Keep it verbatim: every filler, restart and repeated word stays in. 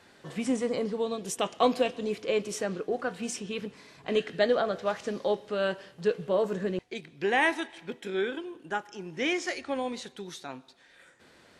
Adviezen zijn ingewonnen. De stad Antwerpen heeft eind december ook advies gegeven. En ik ben nu aan het wachten op uh, de bouwvergunning. Ik blijf het betreuren dat in deze economische toestand